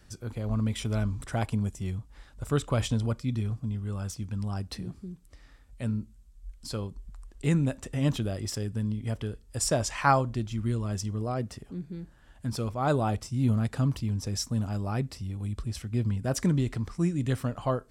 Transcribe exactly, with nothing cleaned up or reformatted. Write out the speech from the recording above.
Okay, I want to make sure that I'm tracking with you. The first question is, what do you do when you realize you've been lied to? Mm-hmm. And so in that, to answer that, you say, then you have to assess, how did you realize you were lied to? Mm-hmm. And so if I lie to you and I come to you and say, Selena, I lied to you, will you please forgive me? That's going to be a completely different heart